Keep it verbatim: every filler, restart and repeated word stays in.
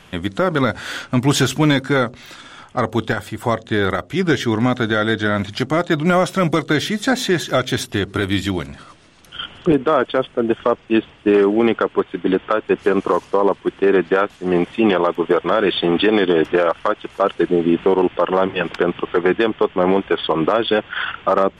inevitabilă. În plus se spune că ar putea fi foarte rapidă și urmată de alegeri anticipate. Dumneavoastră împărtășiți aceste previziuni? Păi da, aceasta de fapt este unica posibilitate pentru actuala putere de a se menține la guvernare și în genere de a face parte din viitorul Parlament, pentru că vedem tot mai multe sondaje arată